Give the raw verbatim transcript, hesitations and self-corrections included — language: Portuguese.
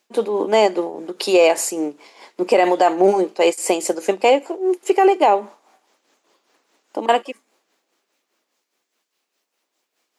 do, né, do, do que é, assim, não querer mudar muito a essência do filme, que aí fica legal. Tomara que